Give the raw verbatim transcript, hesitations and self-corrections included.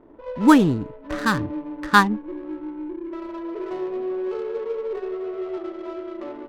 未探勘。